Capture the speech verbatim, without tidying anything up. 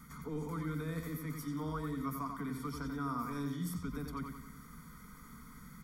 Aux, aux Lyonnais, effectivement, il va falloir que les Sochaliens réagissent, peut-être